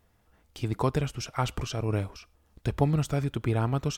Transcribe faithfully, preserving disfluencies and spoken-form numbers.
και ειδικότερα στους άσπρους αρουραίους. Το επόμενο στάδιο του πειράματος